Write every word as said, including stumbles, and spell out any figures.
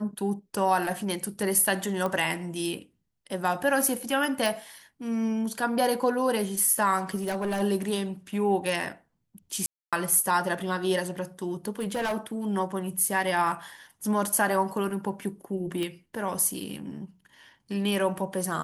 tutto, alla fine tutte le stagioni lo prendi e va. Però sì, effettivamente mh, cambiare colore ci sta anche, ti dà quell'allegria in più che ci sta l'estate, la primavera soprattutto. Poi già l'autunno può iniziare a smorzare con colori un po' più cupi, però sì, mh, il nero è un po' pesante.